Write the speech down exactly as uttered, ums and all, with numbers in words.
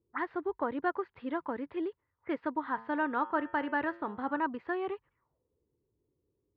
ଯାହା ସବୁ କରିବାକୁ ସ୍ଥିର କରିଥିଲି ସେସବୁ ହାସଲ ନ କରିପାରିବାର ସମ୍ଭାବନା ବିଷୟରେ